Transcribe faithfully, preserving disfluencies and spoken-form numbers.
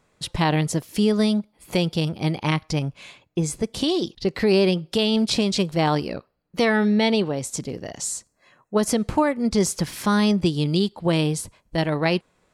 patterns of feeling, thinking, and acting is the key to creating game-changing value. There are many ways to do this. What's important is to find the unique ways that are right